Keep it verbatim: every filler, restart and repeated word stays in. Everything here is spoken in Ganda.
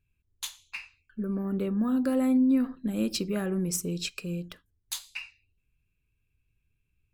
Lumonde mwagala nnyo naye kibi alumisa ekikeeto.